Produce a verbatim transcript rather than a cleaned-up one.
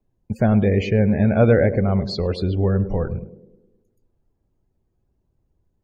Foundation and other economic sources were important.